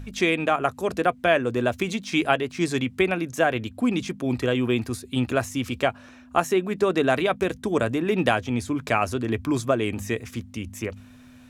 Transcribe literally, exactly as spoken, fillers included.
vicenda, la Corte d'Appello della F I G C ha deciso di penalizzare di quindici punti la Juventus in classifica, a seguito della riapertura delle indagini sul caso delle plusvalenze fittizie.